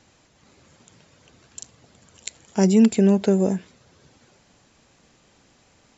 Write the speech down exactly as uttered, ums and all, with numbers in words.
один кино тв